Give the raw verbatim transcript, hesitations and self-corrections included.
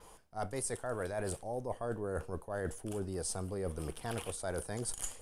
uh, basic hardware. That is all the hardware required for the assembly of the mechanical side of things.